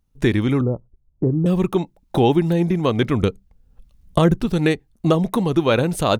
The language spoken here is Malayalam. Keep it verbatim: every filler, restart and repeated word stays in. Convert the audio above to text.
തെരുവിലുള്ള എല്ലാവർക്കും കോവിഡ് നയൻറ്റീൻ വന്നിട്ടുണ്ട്. അടുത്തുതന്നെ നമുക്കും അത് വരാൻ സാധ്യതയുണ്ട്.